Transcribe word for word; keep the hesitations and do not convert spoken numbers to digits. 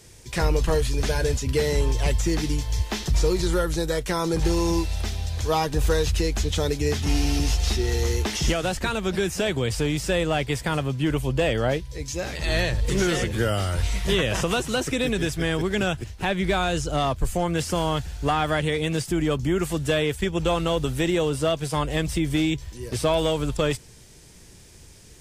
The common person is not into gang activity. So we just represent that common dude, rocking fresh kicks and trying to get at these chicks. Yo, that's kind of a good segue. So you say, like, it's kind of a beautiful day, right? Exactly. Yeah, exactly. Gosh. Yeah, so let's let's get into this, man. We're going to have you guys uh, perform this song live right here in the studio. Beautiful day. If people don't know, the video is up. It's on M T V. Yeah. It's all over the place.